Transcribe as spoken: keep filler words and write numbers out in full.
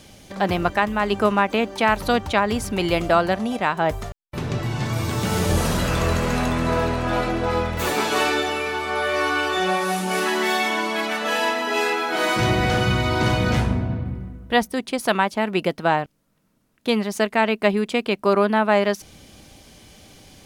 અને મકાન માલિકો માટે ચારસો ચાલીસ મિલિયન ડોલરની રાહત. પ્રસ્તુત છે સમાચાર વિગતવાર. કેન્દ્ર સરકારે કહ્યું છે કે કોરોના વાયરસ